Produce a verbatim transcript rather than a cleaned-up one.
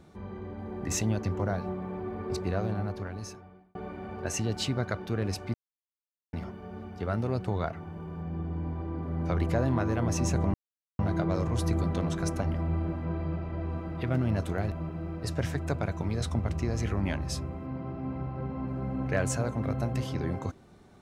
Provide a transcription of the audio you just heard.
Diseño atemporal, inspirado en la naturaleza. La silla Chiba captura el espíritu, llevándolo a tu hogar. Fabricada en madera maciza con un acabado rústico en tonos castaño. Ébano y natural, es perfecta para comidas compartidas y reuniones. Realzada con ratán tejido y un cojín